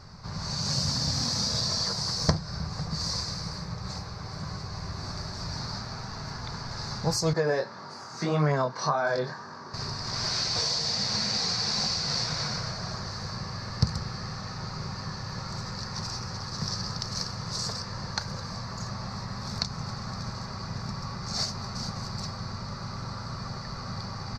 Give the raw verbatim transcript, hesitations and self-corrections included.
Let's look at that female pied.